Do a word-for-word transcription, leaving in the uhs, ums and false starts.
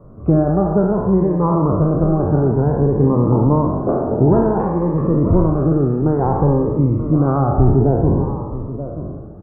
كمصدر رسمي للمعلومات خلينا خلينا ولكن malheureusement ولا أحد يجلس تليفون وما زالوا الجماعة اجتماعات